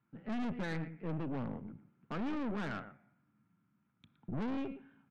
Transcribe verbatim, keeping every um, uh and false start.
anything in the world. Are you aware? We